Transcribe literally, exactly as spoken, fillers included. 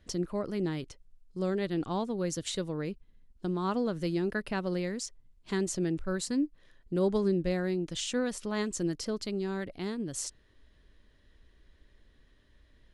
and courtly knight, learned in all the ways of chivalry, the model of the younger cavaliers, handsome in person, noble in bearing, the surest lance in the tilting yard, and the